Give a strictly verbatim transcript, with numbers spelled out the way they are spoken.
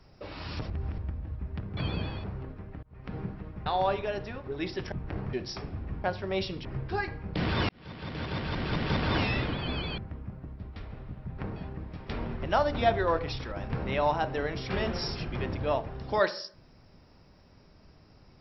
Now all you gotta do, release the tra juice. Transformation juice. Click! And now that you have your orchestra and they all have their instruments, you should be good to go. Of course,